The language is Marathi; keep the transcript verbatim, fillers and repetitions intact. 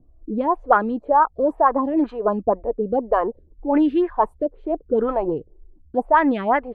या स्वामीच्या असाधारण जीवन पद्धतीबद्दल कोणीही हस्तक्षेप करू नये असा न्यायाधीश